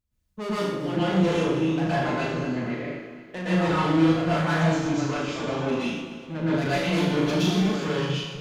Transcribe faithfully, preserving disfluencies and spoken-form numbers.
So like one day at that like every day. And then um, we, our house is like so early. And then like I can't even go to the fridge.